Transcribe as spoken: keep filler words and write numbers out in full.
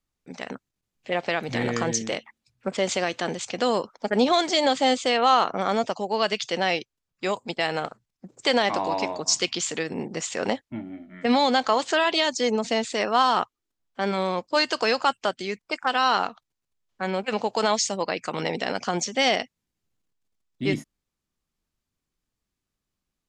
みたいな、ペラペラみたいな感じで、の先生がいたんですけど、なんか日本人の先生は、あなたここができてないよ、みたいな、できてないとこを結構指摘するんですよね。でも、なんかオーストラリア人の先生は、あの、こういうとこ良かったって言ってから、あの、でもここ直した方がいいかもね、みたいな感じで、いい